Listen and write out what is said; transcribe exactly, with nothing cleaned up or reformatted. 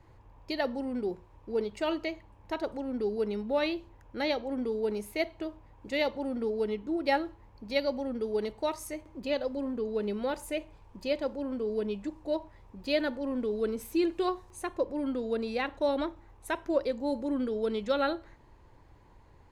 ɗiɗa ɓuru ndow woni colde, tata ɓuru ndow woni mboyi, naya ɓuru ndow woni setto, joya ɓuru ndow woni duuƴal, jeego ɓuru ndow woni korse, jeeɗo ɓuru ndow woni morse, jeeta ɓuru ndow woni jukko, jeena ɓuru ndow woni silto, sappo ɓuru ndow woni yarkoma, sappo e goho ɓuru ndow woni jolal,